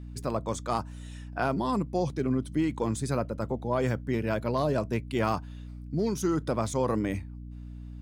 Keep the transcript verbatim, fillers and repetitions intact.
koska ää, mä oon pohtinut nyt viikon sisällä tätä koko aihepiiriä aika laajaltikin ja mun syyttävä sormi